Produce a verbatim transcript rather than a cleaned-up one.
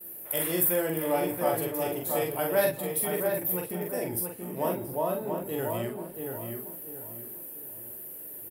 And is there a new writing project taking shape? I read two, two different conflicting things. One, one, one interview, interview.